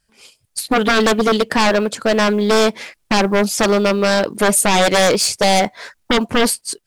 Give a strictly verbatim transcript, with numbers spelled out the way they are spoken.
Sürdürülebilirlik kavramı çok önemli. Karbon salınımı vesaire işte kompost